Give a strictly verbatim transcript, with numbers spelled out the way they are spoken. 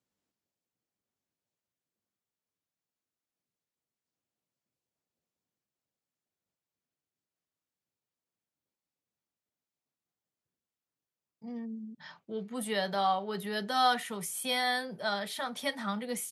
嗯，我不觉得，我觉得首先，呃，上天堂这个